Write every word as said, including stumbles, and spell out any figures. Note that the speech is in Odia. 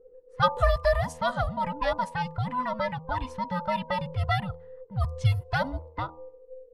ସଫଳତାର ସହ ମୋର ବ୍ୟବସାୟିକ ଋଣମାନ ପରିଶୋଧ କରିପାରିଥିବାରୁ ମୁଁ ଚିନ୍ତାମୁକ୍ତ।